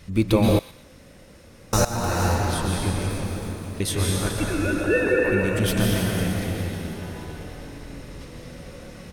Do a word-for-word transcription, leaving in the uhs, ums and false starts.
Bito sono le sue partite, quindi giustamente